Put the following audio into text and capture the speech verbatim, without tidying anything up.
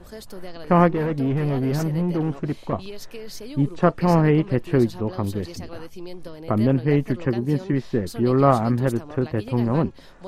평화계획 이행을 위한 행동 수립과 이 차 평화회의 개최의지도 강조했습니다. 반면 회의 주최국인 스위스의 비올라 암헤르트 대통령은